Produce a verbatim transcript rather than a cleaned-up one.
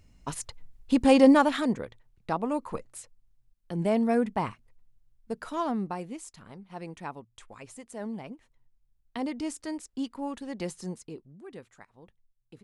He paid another hundred, double or quits, and then rode back, the column by this time having travelled twice its own length, and a distance equal to the distance it would have travelled